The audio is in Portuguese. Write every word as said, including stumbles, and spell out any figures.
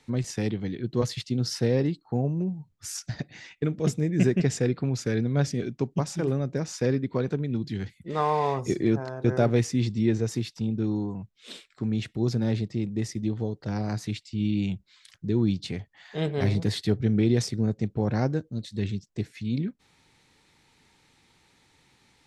Mas sério, velho, eu tô assistindo série como. Eu não posso nem dizer que é série como série, né? Mas assim, eu tô parcelando até a série de quarenta minutos, velho. Eu, Nossa, eu, eu cara. tava esses dias assistindo com minha esposa, né? A gente decidiu voltar a assistir The Witcher. A gente Uhum. assistiu a primeira e a segunda temporada antes da gente ter filho.